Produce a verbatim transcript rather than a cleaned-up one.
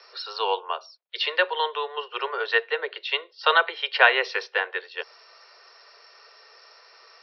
Sızı olmaz. İçinde bulunduğumuz durumu özetlemek için sana bir hikaye seslendireceğim.